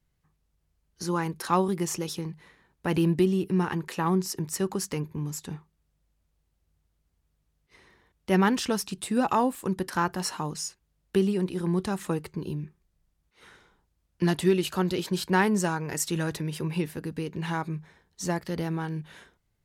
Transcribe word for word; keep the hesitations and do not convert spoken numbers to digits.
So ein trauriges Lächeln, bei dem Billy immer an Clowns im Zirkus denken musste. Der Mann schloss die Tür auf und betrat das Haus. Billy und ihre Mutter folgten ihm. »Natürlich konnte ich nicht Nein sagen, als die Leute mich um Hilfe gebeten haben«, sagte der Mann.